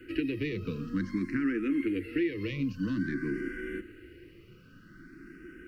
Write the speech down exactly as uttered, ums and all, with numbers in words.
to the vehicles which will carry them to a prearranged rendezvous.